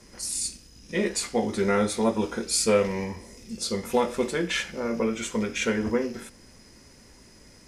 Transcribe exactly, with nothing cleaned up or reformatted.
it. What we'll do now is we'll have a look at some, some flight footage, uh, but I just wanted to show you the wing.